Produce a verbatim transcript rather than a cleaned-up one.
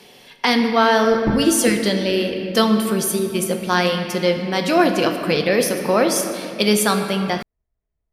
And while we certainly don't foresee this applying to the majority of creators, of course, it is something that